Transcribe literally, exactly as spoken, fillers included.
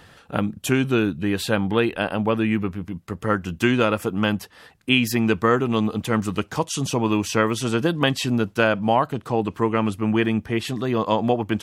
um, to the, the Assembly, uh, and whether you would be prepared to do that if it meant easing the burden on, in terms of the cuts in some of those services. I did mention that uh, Mark had called the programme has been waiting patiently on, on what we've been